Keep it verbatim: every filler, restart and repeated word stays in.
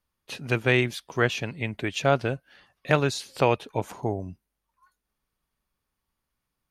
the waves crashing into each other, Alice thought of home.